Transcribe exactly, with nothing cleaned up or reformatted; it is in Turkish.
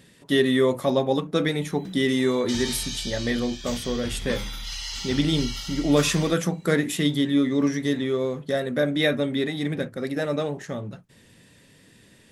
geriyor. Kalabalık da beni çok geriyor ilerisi için. Yani mezun olduktan sonra işte ne bileyim ulaşımı da çok garip şey geliyor, yorucu geliyor. Yani ben bir yerden bir yere yirmi dakikada giden adamım şu anda.